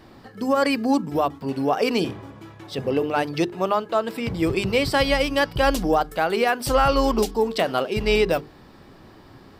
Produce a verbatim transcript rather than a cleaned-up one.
dua ribu dua puluh dua ini. Sebelum lanjut menonton video ini, saya ingatkan buat kalian selalu dukung channel ini